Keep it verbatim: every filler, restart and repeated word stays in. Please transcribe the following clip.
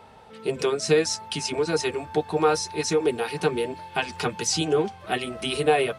Entonces quisimos hacer un poco más ese homenaje también al campesino, al indígena de a